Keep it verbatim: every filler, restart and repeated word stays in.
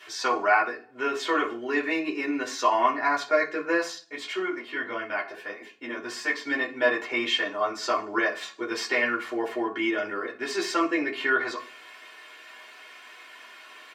so rabid. The sort of living in the song aspect of this, it's true of The Cure going back to faith. You know, the six-minute meditation on some riff with a standard four four beat under it. This is something The Cure has